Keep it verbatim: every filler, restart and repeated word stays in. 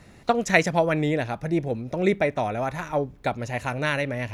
ต้องใช้เฉพาะวันนี้แหละครับพอดีผมต้องรีบไปต่อแล้วว่าถ้าเอากลับมาใช้ครั้งหน้าได้ไหมครับ